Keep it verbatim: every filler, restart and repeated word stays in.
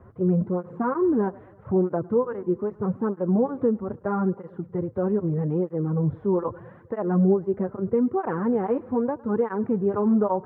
Divertimento Ensemble, fondatore di questo ensemble molto importante sul territorio milanese, ma non solo, per la musica contemporanea, e fondatore anche di Rondò,